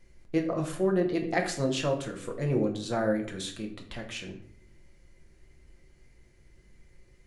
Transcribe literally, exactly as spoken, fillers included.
It afforded an excellent shelter for anyone desiring to escape detection.